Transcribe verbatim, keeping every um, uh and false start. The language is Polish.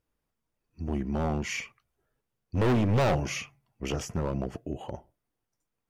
Mój mąż, mój mąż! — wrzasnęła mu w ucho.